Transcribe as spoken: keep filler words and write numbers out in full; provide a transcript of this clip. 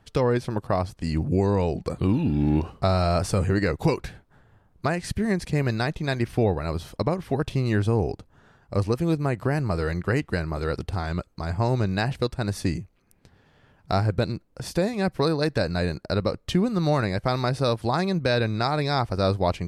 stories from across the world. Ooh. Uh, so here we go. Quote, my experience came in nineteen ninety-four when I was about fourteen years old. I was living with my grandmother and great-grandmother at the time at my home in Nashville, Tennessee. I had been staying up really late that night, and at about two in the morning, I found myself lying in bed and nodding off as I was watching